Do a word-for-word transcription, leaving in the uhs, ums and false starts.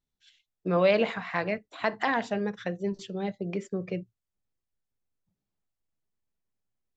موالح وحاجات حادقة عشان ما تخزنش مية في الجسم وكده.